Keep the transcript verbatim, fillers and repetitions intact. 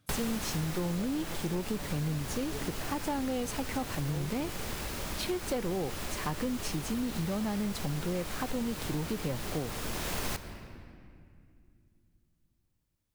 지진 진동이 기록이 되는지 그 파장을 살펴봤는데 실제로 작은 지진이 일어나는 정도의 파동이 기록이 되었고